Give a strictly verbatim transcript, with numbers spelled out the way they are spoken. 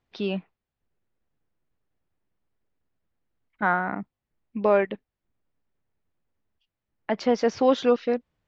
की। हाँ। बर्ड। अच्छा अच्छा, सोच लो फिर।